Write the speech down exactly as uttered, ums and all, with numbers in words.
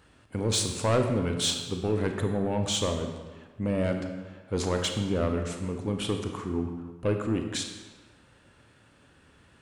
In less than five minutes, the boat had come alongside, manned, as Lexman gathered from a glimpse of the crew, by Greeks.